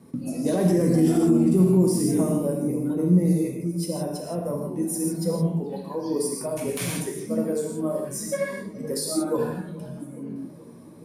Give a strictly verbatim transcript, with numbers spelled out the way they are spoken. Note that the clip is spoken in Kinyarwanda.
yaragerageje mu buryo bwose yihanganiye uburemere bw'icyaha cya Adamu ndetse n'icyabamukomokaho bose, kandi yatsinze imbaraga z'umwanzi bidasubirwaho.